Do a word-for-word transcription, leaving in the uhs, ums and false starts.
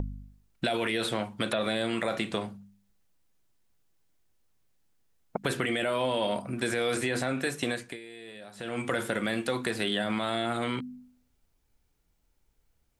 Laborioso, me tardé un ratito. Pues primero, desde dos días antes tienes que hacer un prefermento que se llama